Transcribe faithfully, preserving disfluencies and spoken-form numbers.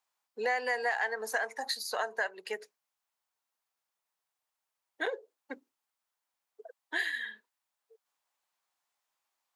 لا لا لا أنا ما سألتكش السؤال ده قبل كده.